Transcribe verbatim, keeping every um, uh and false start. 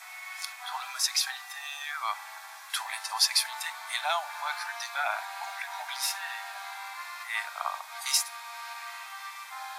autour de l'homosexualité, euh, autour de l'hétérosexualité. Et là, on voit que le débat a complètement glissé et, et, euh, et